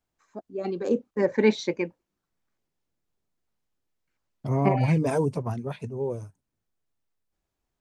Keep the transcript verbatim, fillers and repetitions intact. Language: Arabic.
يعني بقيت فريش كده. اه، مهم قوي طبعا الواحد وهو